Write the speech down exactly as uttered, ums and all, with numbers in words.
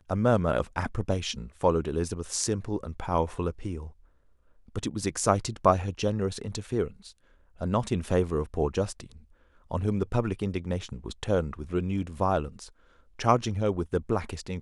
A murmur of approbation followed Elizabeth's simple and powerful appeal, but it was excited by her generous interference, and not in favour of poor Justine, on whom the public indignation was turned with renewed violence, charging her with the blackest